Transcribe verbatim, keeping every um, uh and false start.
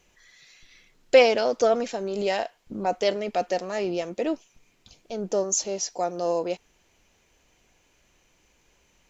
pero toda mi familia materna y paterna vivía en Perú. Entonces, cuando viajé,